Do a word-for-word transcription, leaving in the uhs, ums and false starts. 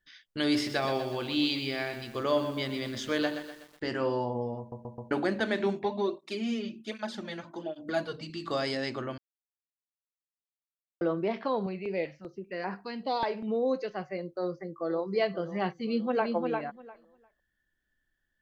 No he visitado Bolivia, ni Colombia, ni Venezuela, pero, pero cuéntame tú un poco, ¿qué, qué es más o menos como un plato típico allá de Colombia? Colombia es como muy diverso. Si te das cuenta, hay muchos acentos en Colombia, entonces así mismo es la comida.